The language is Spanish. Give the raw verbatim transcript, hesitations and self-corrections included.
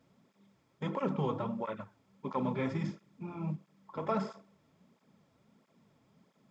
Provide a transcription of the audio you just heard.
Después no estuvo tan buena. Fue como que decís, "Mm, capaz